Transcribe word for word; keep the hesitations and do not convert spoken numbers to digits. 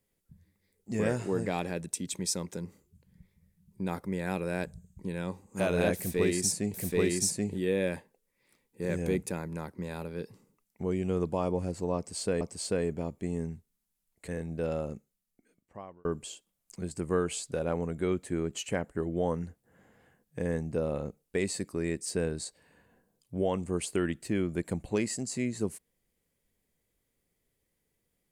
Yeah. Where, where God had to teach me something, knock me out of that, you know, out, out of that, that complacency, phase, complacency. Phase. Yeah. yeah. Yeah. Big time. Knocked me out of it. Well, you know, the Bible has a lot to say, a lot to say about being, and uh, Proverbs is the verse that I want to go to. It's chapter one. And uh, basically it says, one verse thirty-two, the complacencies of